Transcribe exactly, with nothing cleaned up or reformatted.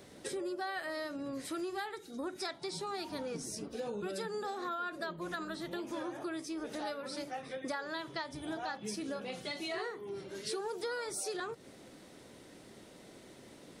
শনিবার শনিবার ভোর চারটের সময় এখানে এসেছি। প্রচন্ড হাওয়ার দাপট, আমরা সেটা উপভোগ করেছি হোটেলে বসে। জানলার কাজগুলো কাজ ছিল, হ্যাঁ, সমুদ্রেও এসেছিলাম।